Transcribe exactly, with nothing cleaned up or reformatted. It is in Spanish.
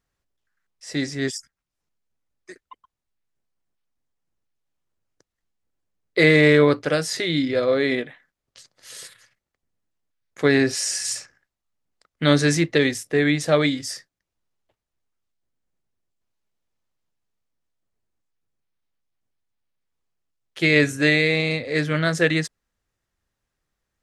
Sí, sí, es. Eh, otra sí, a ver, pues no sé si te viste Vis a Vis. Que es de, es una serie